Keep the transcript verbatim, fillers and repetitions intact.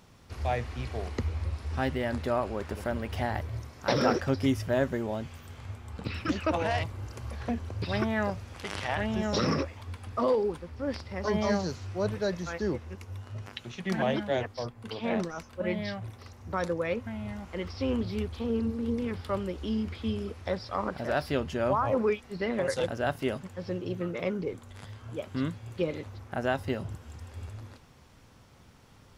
five people. Hi there, I'm Dartwood, the friendly cat. I've got cookies for everyone. Oh, hey. Wow. The cat wow. Oh, the first test. Oh, Jesus, what did I just do? We should do Minecraft parkour. Camera footage, by the way. And it seems you came here from the E P S R test. How's that feel, Joe? Why were you there? How's that feel? It hasn't even ended yet. Hmm? Get it. How's that feel?